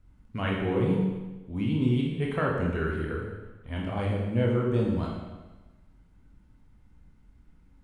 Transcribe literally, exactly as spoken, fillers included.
My boy, we need a carpenter here, and I have never been one.